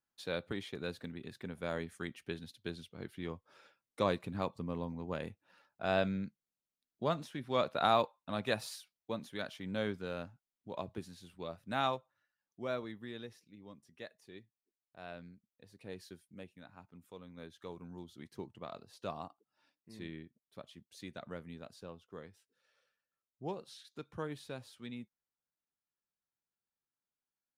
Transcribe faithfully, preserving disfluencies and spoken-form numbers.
So I appreciate there's going to be, it's going to vary for each business to business, but hopefully your guide can help them along the way. Um, once we've worked that out, and I guess once we actually know the what our business is worth now, where we realistically want to get to, um, it's a case of making that happen, following those golden rules that we talked about at the start mm. to, to actually see that revenue, that sales growth. What's the process we need